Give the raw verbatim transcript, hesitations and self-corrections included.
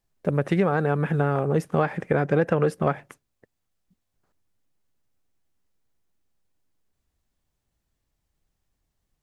طب ما تيجي معانا يا عم، احنا ناقصنا واحد كده، ثلاثة وناقصنا واحد.